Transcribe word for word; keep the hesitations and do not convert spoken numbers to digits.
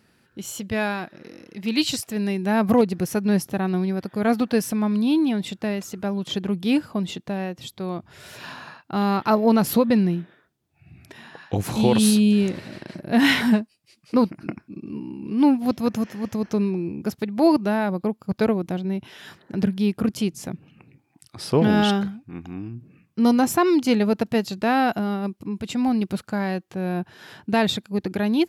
из себя величественный, да, вроде бы, с одной стороны, у него такое раздутое самомнение, он считает себя лучше других, он считает, что а, а он особенный. Of course. И... Ну, ну вот, вот, вот, вот, вот он, Господь Бог, да, вокруг которого должны другие крутиться. Солнышко. А, угу. Но на самом деле, вот опять же, да, почему он не пускает дальше какой-то границ,